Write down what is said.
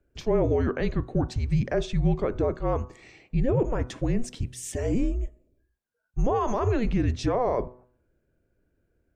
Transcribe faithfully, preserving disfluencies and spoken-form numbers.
Trial lawyer, Anchor Court T V, S G Wilcott dot com. You know what my twins keep saying? Mom, I'm going to get a job.